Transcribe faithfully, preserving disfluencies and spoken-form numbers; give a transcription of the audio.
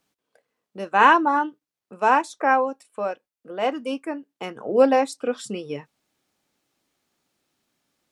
De waarman warskôget foar glette diken en oerlêst troch snie.